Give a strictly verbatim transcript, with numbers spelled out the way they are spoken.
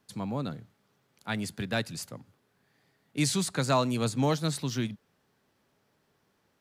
с мамоной, а не с предательством. Иисус сказал, невозможно служить